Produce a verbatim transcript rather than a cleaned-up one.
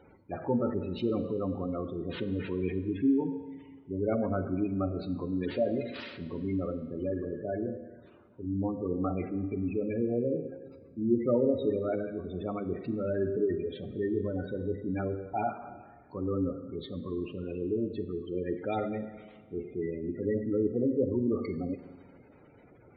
Las compras que se hicieron fueron con la autorización del Poder Ejecutivo. Logramos adquirir más de cinco mil hectáreas, cinco mil noventa y algo hectáreas, con un monto de más de quince millones de dólares, y eso ahora se le va a dar lo que se llama el destino del predio. Esos predios van a ser destinados a colonos que son productores de leche, productores de carne, este, diferentes, los diferentes rubros que manejan.